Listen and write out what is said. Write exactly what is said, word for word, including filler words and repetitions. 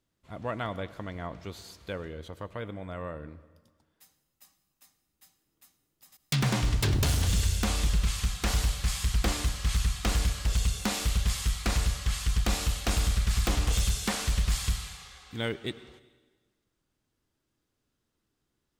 Uh, right now they're coming out just stereo, so if I play them on their own... You know, it...